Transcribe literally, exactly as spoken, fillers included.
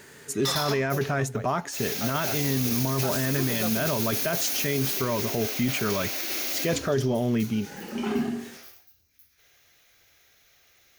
This is how they advertise the box set, not in Marvel Anime and Metal. Like, that's changed throughout the whole future. Like, sketch cards will only be